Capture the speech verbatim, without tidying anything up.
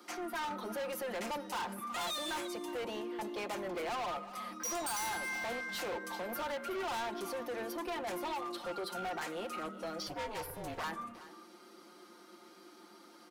신상 건설기술 랜덤박스 마지막 집들이 함께 해봤는데요. 그동안 건축, 건설에 필요한 기술들을 소개하면서 저도 정말 많이 배웠던 시간이었습니다.